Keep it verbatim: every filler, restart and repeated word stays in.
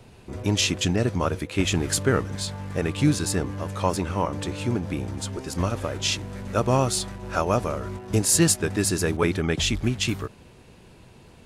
in sheep genetic modification experiments and accuses him of causing harm to human beings with his modified sheep. The boss, however, insists that this is a way to make sheep meat cheaper.